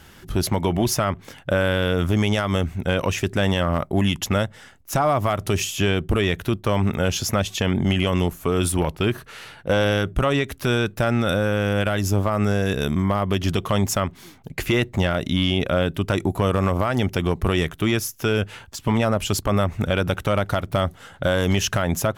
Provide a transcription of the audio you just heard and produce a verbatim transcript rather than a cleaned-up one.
smogobusa, wymieniamy oświetlenia uliczne. Cała wartość projektu to szesnaście milionów złotych. Projekt ten realizowany ma być do końca kwietnia i tutaj ukoronowaniem tego projektu jest wspomniana przez pana redaktora karta mieszkańca.